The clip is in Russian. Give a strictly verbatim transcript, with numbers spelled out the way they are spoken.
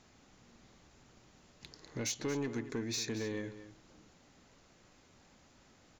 а что нибудь повеселее